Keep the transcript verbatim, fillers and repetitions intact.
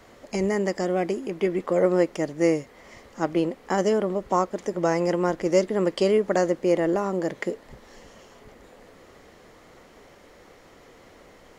என்ன இந்த கருவாடி எப்படி எப்படி குழம்பு வைக்கிறது அப்படின்னு. அதே ரொம்ப பார்க்குறதுக்கு பயங்கரமாக இருக்குது. இது வரைக்கும் நம்ம கேள்விப்படாத பேரெல்லாம் அங்கே இருக்குது.